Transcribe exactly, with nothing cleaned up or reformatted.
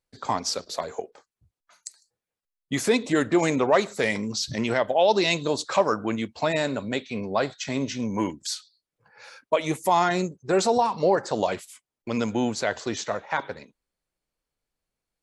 concepts, I hope. You think you're doing the right things and you have all the angles covered when you plan on making life-changing moves. But you find there's a lot more to life when the moves actually start happening.